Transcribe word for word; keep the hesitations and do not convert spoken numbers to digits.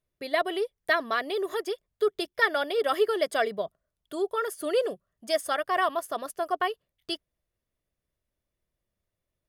ପିଲା ବୋଲି ତା' ମାନେ ନୁହଁ ଯେ ତୁ ଟିକା ନନେଇ ରହିଗଲେ ଚଳିବ । ତୁ କ'ଣ ଶୁଣିନୁ ଯେ ସରକାର ଆମ ସମସ୍ତଙ୍କ ପାଇଁ ଟି